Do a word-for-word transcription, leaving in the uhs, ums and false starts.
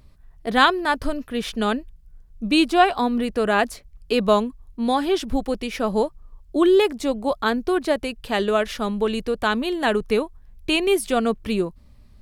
রামনাথন কৃষ্ণন, বিজয় অমৃতরাজ এবং মহেশ ভূপতি সহ উল্লেখযোগ্য আন্তর্জাতিক খেলোয়াড় সম্বলিত তামিলনাড়ুতেও টেনিস জনপ্রিয়।